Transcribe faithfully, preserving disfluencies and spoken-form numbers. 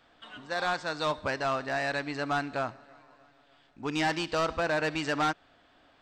ज़रा सा ज़ौक़ पैदा हो जाए अरबी ज़बान का। बुनियादी तौर पर अरबी ज़बान